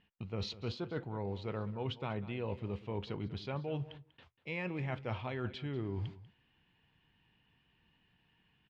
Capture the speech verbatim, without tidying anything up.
the specific roles that are most ideal for the folks that we've assembled, and we have to hire two